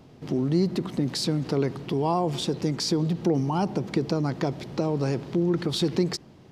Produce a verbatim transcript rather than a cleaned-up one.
Político tem que ser um intelectual, você tem que ser um diplomata, porque está na capital da República, você tem que